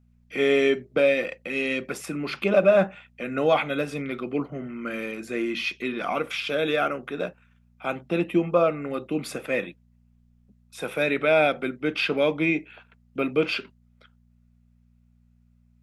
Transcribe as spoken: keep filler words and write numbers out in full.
إيه ب- إيه بس المشكلة بقى ان هو احنا لازم نجيب لهم آه، زي ش- عارف الشال يعني وكده. عن تالت يوم بقى نودوهم سفاري. سفاري بقى بالبيتش باجي. بالبيتش.